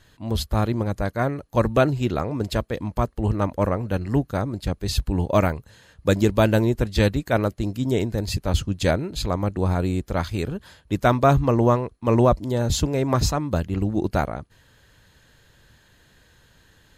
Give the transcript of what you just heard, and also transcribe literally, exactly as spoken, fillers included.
Mustari mengatakan korban hilang mencapai empat puluh enam orang dan luka mencapai sepuluh orang. Banjir bandang ini terjadi karena tingginya intensitas hujan selama dua hari terakhir, ditambah meluang, meluapnya sungai Masamba di Luwu Utara.